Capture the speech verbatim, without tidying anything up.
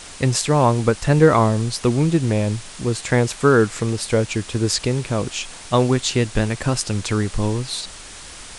In strong but tender arms the wounded man was transferred from the stretcher to the skin couch on which he had been accustomed to repose.